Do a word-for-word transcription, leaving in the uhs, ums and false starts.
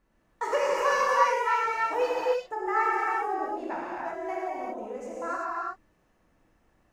ใช่ใช่ใช่เฮ้ยจำได้จำได้วงนี้แบบเล่นเล่นวงดนตรีด้วยใช่ปะ